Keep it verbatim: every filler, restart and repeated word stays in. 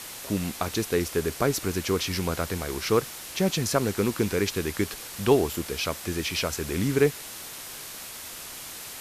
cum acesta este de paisprezece ori și jumătate mai ușor, ceea ce înseamnă că nu cântărește decât două sute șaptezeci și șase de livre,